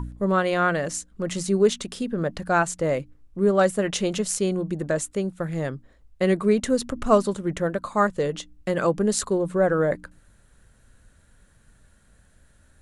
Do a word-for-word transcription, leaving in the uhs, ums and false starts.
Romanianus, much as he wished to keep him at Tagaste, realized that a change of scene would be the best thing for him, and agreed to his proposal to return to Carthage and open a school of rhetoric.